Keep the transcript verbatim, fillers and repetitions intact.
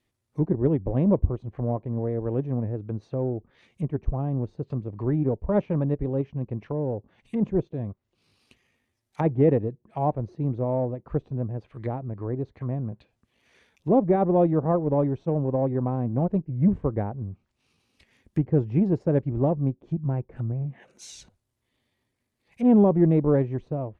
who could really blame a person from walking away from religion when it has been so intertwined with systems of greed, oppression, manipulation, and control? Interesting. I get it. It often seems all that Christendom has forgotten the greatest commandment. Love God with all your heart, with all your soul, and with all your mind. No, I think you've forgotten. Because Jesus said, if you love me, keep my commands. And love your neighbor as yourself.